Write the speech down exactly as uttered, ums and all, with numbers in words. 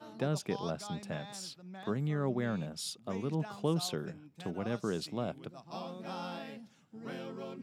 does get less intense. Bring your awareness a little closer to whatever is left.